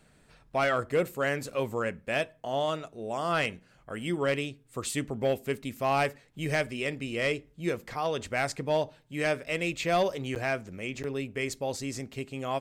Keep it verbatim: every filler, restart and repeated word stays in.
by our good friends over at BetOnline. Are you ready for Super Bowl fifty-five? You have the N B A, you have college basketball, you have N H L, and you have the Major League Baseball season kicking off